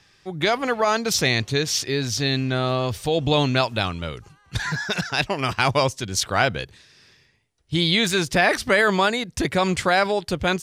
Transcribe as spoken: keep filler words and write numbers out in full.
Well, Governor Ron DeSantis is in uh, full-blown meltdown mode. I don't know how else to describe it. He uses taxpayer money to come travel to Pennsylvania.